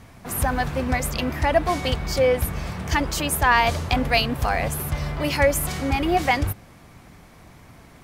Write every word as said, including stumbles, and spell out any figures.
Some of the most incredible beaches, countryside and rainforests. We host many events